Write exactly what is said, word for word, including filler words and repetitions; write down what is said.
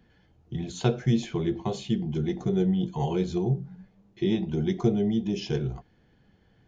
Il s'appuie sur les principes de l'économie en réseau et de l'économie d'échelle.